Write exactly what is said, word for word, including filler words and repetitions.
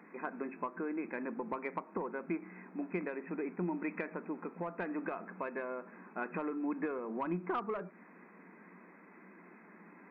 Lihat Don Chewbacca ni kerana berbagai faktor, tapi mungkin dari sudut itu memberikan satu kekuatan juga kepada uh, calon muda wanita pula.